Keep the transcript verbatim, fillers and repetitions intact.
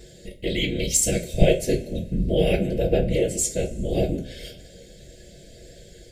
Ihr Lieben, ich sage heute guten Morgen, aber bei mir ist es gerade morgen.